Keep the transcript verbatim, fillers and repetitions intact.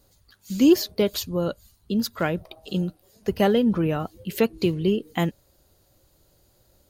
These debts were inscribed in the "calendria" effectively an